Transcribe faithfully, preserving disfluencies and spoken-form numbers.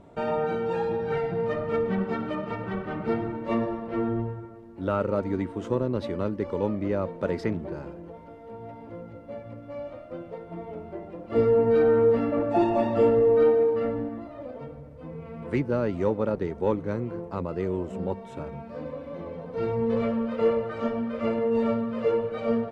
La Radiodifusora Nacional de Colombia presenta Vida y obra de Wolfgang Amadeus Mozart.